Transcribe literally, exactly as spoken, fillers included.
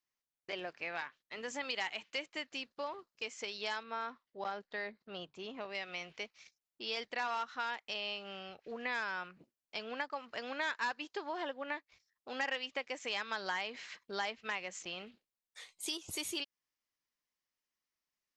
de lo que va. Entonces, mira, este, este tipo que se llama Walter Mitty, obviamente, y él trabaja en una, en una, com- en una, ¿has visto vos alguna, una revista que se llama Life, Life Magazine? Sí, sí, sí.